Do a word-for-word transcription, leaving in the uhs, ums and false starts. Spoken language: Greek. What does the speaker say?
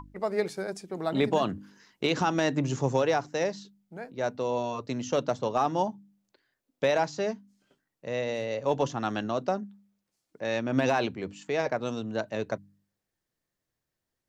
Είπα, διέλυσε έτσι τον πλανήτη. Λοιπόν, ναι. είχαμε την ψηφοφορία χθες ναι. για το, την ισότητα στο γάμο. Πέρασε ε, όπως αναμενόταν, ε, με μεγάλη πλειοψηφία, εκατόν εβδομήντα